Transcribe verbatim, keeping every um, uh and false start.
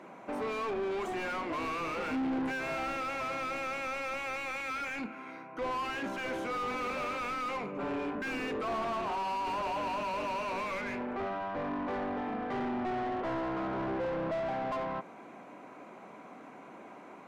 此无限恩典，感谢神不必待。